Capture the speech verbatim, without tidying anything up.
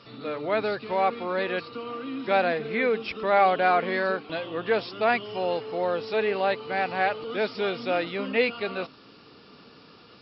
The weather cooperated, got a huge crowd out here. We're just thankful for a city like Manhattan. This is uh, unique in the